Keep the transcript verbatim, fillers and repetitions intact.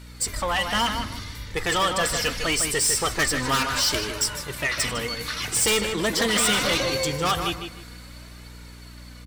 to collect that, because all it does is replace the slippers and lampshade, effectively. Same, literally the same thing, you do not need